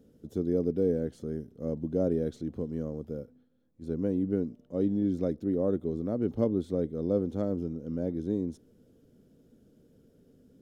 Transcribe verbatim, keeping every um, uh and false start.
until the other day, actually. Uh, Bugatti actually put me on with that. He said, man, you've been, all you need is like three articles. And I've been published like eleven times in, in magazines.